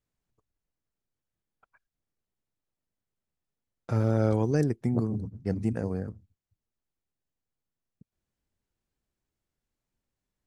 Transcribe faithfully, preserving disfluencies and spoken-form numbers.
آه والله الاتنين جم- جامدين قوي يعني.